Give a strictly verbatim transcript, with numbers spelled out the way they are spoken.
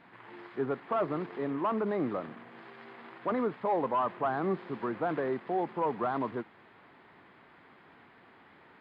is at present in London, England. When he was told of our plans to present a full program of his